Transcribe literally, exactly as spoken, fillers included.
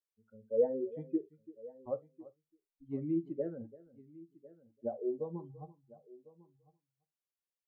Kanka yani çünkü hat yirmi iki değil mi? yirmi iki değil mi? Ya o zaman hat ya o zaman hat